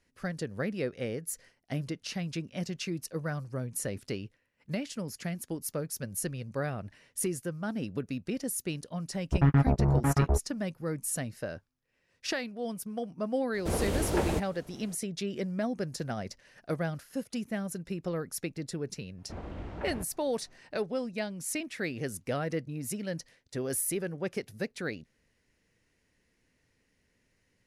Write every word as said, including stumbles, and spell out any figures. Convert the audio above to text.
print and radio ads aimed at changing attitudes around road safety. National's Transport spokesman Simeon Brown says the money would be better spent on taking practical steps to make roads safer. Shane Warne's memorial service will be held at the M C G in Melbourne tonight. Around fifty thousand people are expected to attend. In sport, a Will Young century has guided New Zealand to a seven-wicket victory.